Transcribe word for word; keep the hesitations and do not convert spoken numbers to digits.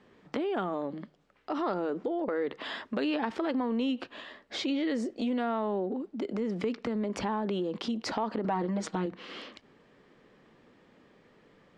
Damn. Oh, Lord. But yeah, I feel like Monique, she just, you know, th- this victim mentality and keep talking about it. And it's like,